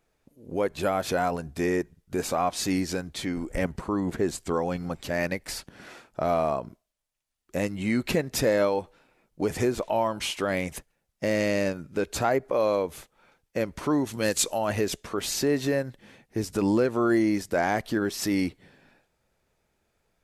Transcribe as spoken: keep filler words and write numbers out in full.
what Josh Allen did this offseason to improve his throwing mechanics. Um, and you can tell with his arm strength and the type of improvements on his precision, his deliveries, the accuracy,